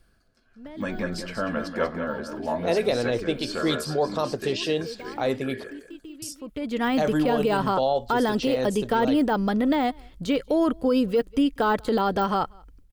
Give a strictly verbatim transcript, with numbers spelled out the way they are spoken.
Lincoln's term as governor is the longest. And again, and I think it creates more competition. I think it footage राएं दिक्खेआ गया हा हालांकि अधिकारियों दा मन्नना है जे होर कोई व्यक्ति कार चला दा हा